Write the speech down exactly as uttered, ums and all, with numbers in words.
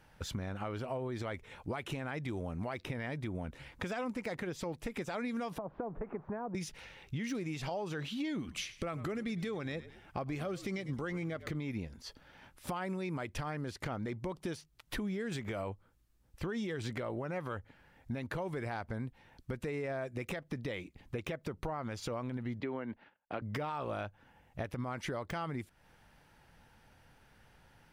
Man, I was always like, why can't I do one? Why can't I do one? Because I don't think I could have sold tickets. I don't even know if I'll sell tickets now. These usually these halls are huge, but I'm going to be doing it. I'll be hosting it and bringing up comedians. Finally, my time has come. They booked this two years ago, three years ago, whenever, and then COVID happened. But they uh, they kept the date. They kept the promise. So I'm going to be doing a gala at the Montreal Comedy